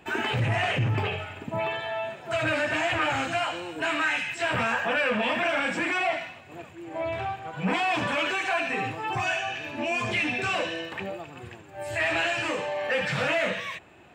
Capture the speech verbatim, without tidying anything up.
तपाईँको दाइ मलाई न माइचा भा अरे हमरा घाँसीको म गर्दै कान्थे म किन्तु सेमालेको ए घरे